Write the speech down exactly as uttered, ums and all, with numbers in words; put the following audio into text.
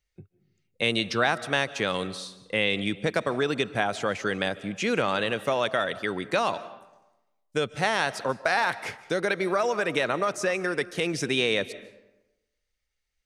and you draft Mac Jones, and you pick up a really good pass rusher in Matthew Judon, and it felt like, all right, here we go. The Pats are back. They're going to be relevant again. I'm not saying they're the kings of the A F C.